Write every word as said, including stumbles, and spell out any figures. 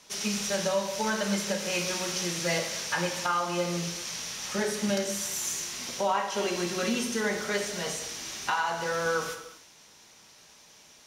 Pizza dough for the Mister Pedro, which is uh, an Italian Christmas. Well, actually, we do it Easter and Christmas. Uh, they're